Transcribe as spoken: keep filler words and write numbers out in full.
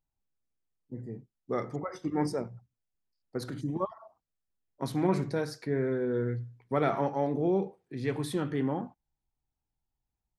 Ok. Bah, pourquoi je te demande ça? Parce que tu vois, en ce moment, je tasque. euh, Voilà, en, en gros, j'ai reçu un paiement.